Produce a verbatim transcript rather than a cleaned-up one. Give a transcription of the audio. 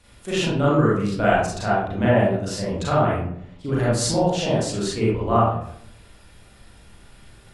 efficient number of these bats attacked a man at the same time, he would have small chance to escape alive.